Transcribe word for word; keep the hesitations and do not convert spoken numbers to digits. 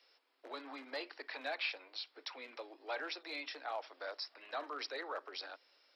when we make the connections between the letters of the ancient alphabets, the numbers they represent,